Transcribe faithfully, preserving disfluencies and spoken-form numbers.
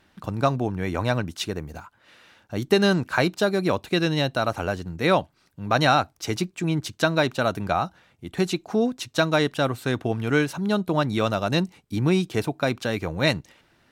건강보험료에 영향을 미치게 됩니다. 이때는 가입 자격이 어떻게 되느냐에 따라 달라지는데요. 만약 재직 중인 직장가입자라든가 퇴직 후 직장가입자로서의 보험료를 삼 년 동안 이어나가는 임의 계속가입자의 경우엔